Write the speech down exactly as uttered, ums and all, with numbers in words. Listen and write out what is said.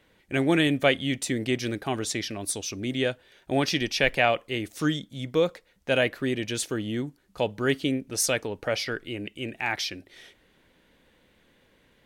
And I want to invite you to engage in the conversation on social media. I want you to check out a free ebook that I created just for you called Breaking the Cycle of Pressure in Inaction.